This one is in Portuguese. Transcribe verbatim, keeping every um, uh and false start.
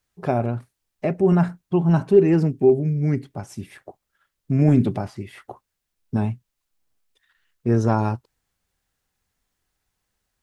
Cara, é por, na- por natureza um povo muito pacífico. Muito pacífico, né? Exato.